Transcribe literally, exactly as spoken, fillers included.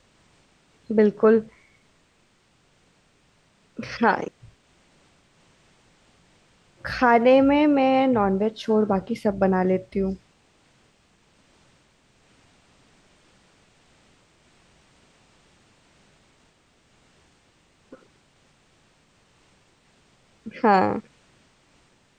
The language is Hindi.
बिल्कुल। हाँ, खाने में मैं नॉनवेज छोड़ बाकी सब बना लेती हूँ। हाँ।